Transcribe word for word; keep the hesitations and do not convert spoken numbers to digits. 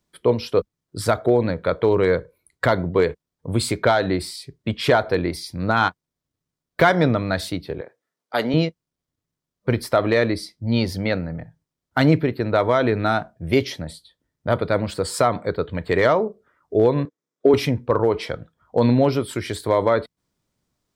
в том, что законы, которые как бы высекались, печатались на каменном носителе, они представлялись неизменными. Они претендовали на вечность, да, потому что сам этот материал, он очень прочен, он может существовать